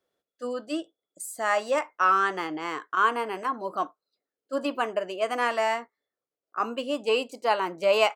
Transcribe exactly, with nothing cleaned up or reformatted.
துதி சய ஆனன. ஆனனனா முகம். துதி பண்ணுறது எதனால்? அம்பிகை ஜெயிச்சிட்டாலாம், ஜெய